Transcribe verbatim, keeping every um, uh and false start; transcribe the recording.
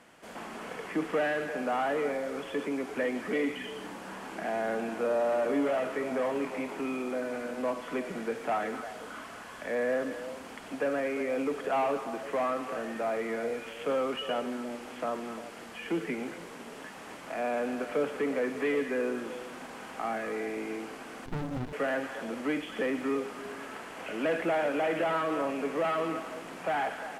A few friends and I uh, were sitting and playing bridge, and uh, we were, I think, the only people uh, not sleeping at the time. Um, then I uh, looked out to the front and I uh, saw some, some shooting, and the first thing I did is I friends on the bridge table, let lie, lie down on the ground fast,